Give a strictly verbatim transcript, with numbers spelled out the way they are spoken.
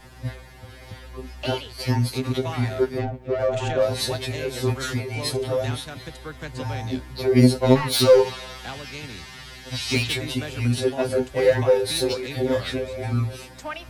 eighty-six five. Michelle, what A is very close to downtown Pittsburgh, Pennsylvania? There is also Allegheny. Feature to use it as an airbag so you can actually move.